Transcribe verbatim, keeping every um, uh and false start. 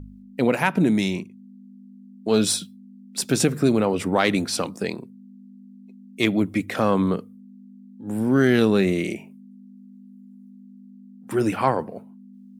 And what happened to me was specifically when I was writing something, it would become really, really horrible.